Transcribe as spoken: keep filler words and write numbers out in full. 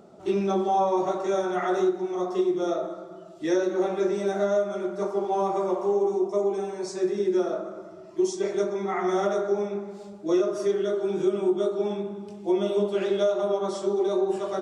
إن الله كان عليكم رقيبا يا أيها الذين آمنوا اتقوا الله وقولوا قولا سديدا يصلح لكم أعمالكم ويغفر لكم ذنوبكم ومن يطع الله ورسوله فقد